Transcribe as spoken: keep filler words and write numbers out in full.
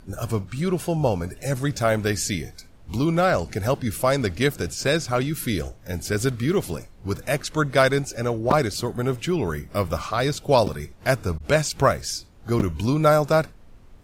of a beautiful moment every time they see it. Blue Nile can help you find the gift that says how you feel and says it beautifully, with expert guidance and a wide assortment of jewelry of the highest quality at the best price. Go to Blue Nile dot com.